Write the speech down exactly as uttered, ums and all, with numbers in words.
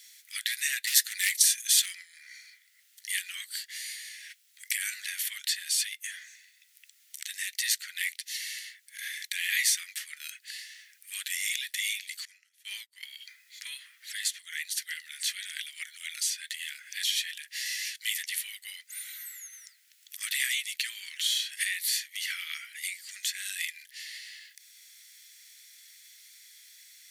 Og den her disconnect, som jeg nok gerne vil have folk til at se, den her disconnect, der er i samfundet, hvor det hele det egentlig kun foregår på Facebook eller Instagram eller Twitter, eller hvor det nu ellers er de her sociale medier, de foregår. Og det har egentlig gjort, at vi har ikke kun taget en